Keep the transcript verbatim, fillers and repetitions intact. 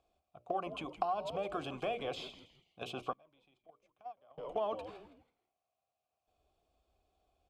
According to odds makers in Vegas, this is from N B C Sports Chicago, quote,